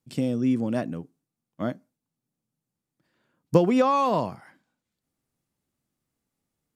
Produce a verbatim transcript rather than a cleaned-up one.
can't leave on that note, all right? But we are